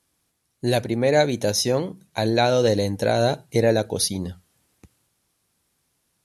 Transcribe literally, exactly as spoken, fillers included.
La primera habitación, al lado de la entrada, era la cocina.